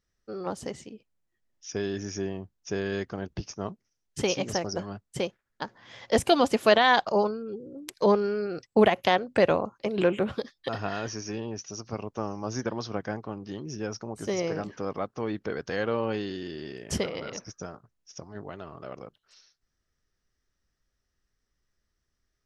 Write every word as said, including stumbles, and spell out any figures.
No sé si. Sí, sí, sí. Sí, con el Pix, ¿no? Sí, Pixie, no sé cómo se exacto. llama. Sí. Ah, es como si fuera un, un huracán, pero en Lulu. Ajá, sí, sí, está súper roto. Más si tenemos huracán con Jinx, ya es como que estás Sí, pegando todo el rato y pebetero y sí. la verdad es que está, está muy bueno, la verdad.